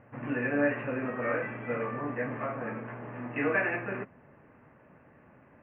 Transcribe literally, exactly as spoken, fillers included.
Le debe haber hecho bien otra vez, pero no, ya no pasa. Si no caen en esto,